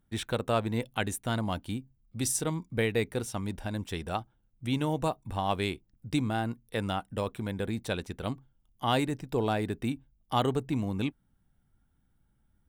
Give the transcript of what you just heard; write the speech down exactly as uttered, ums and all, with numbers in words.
പരിഷ്കർത്താവിനെ അടിസ്ഥാനമാക്കി വിശ്രം ബേഡേക്കർ സംവിധാനം ചെയ്ത വിനോബ ഭാവെ, ദി മാൻ എന്ന ഡോക്യുമെന്ററി ചലച്ചിത്രം ആയിരത്തി തൊള്ളായിരത്തി അറുപത്തിമൂന്നിൽ